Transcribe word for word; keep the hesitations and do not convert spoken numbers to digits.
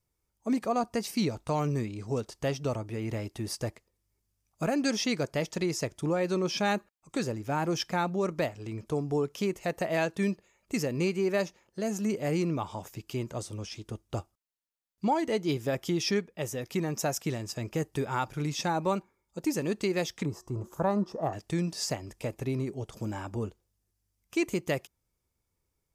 amik alatt egy fiatal női holt testdarabjai rejtőztek. A rendőrség a testrészek tulajdonosát, a közeli városkábor Burlingtonból két hete eltűnt, tizennégy éves Leslie Erin Mahaffeyként azonosította. Majd egy évvel később, ezerkilencszázkilencvenkettő áprilisában a tizenöt éves Christine French eltűnt Szent Catherine-i otthonából. Két héttel